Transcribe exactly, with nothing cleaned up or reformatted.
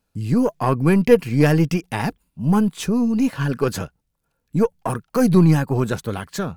यो augmented reality app मन छुने खालको छ। यो अर्कै दुनियाँको हो जस्तो लाग्छ।